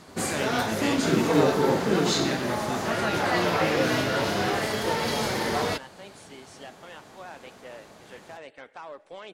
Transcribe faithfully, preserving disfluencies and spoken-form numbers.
C'est la première fois avec, euh, que je le fais avec un PowerPoint.